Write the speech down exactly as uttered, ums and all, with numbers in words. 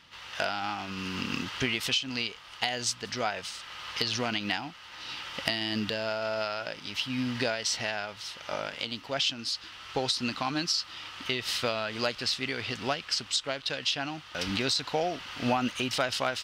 um, pretty efficiently as the drive is running now. And uh, if you guys have uh, any questions, post in the comments. If uh, you like this video, hit like, subscribe to our channel, uh, give us a call, one eight five five